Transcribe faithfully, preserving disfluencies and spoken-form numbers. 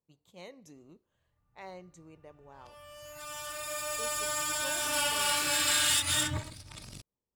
we can do and doing them well.